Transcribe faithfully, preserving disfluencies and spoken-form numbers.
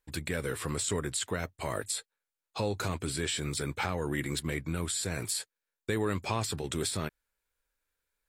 together from assorted scrap parts. Hull compositions and power readings made no sense. They were impossible to assign.